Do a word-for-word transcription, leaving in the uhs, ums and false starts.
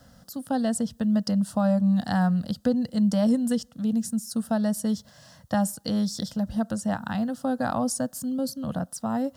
zuverlässig bin mit den Folgen. Ähm, ich bin in der Hinsicht wenigstens zuverlässig, dass ich, ich glaube, ich habe bisher eine Folge aussetzen müssen oder zwei.